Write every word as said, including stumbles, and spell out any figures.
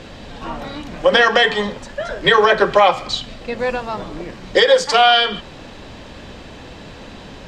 when they are making near record profits. Get rid of them. It is time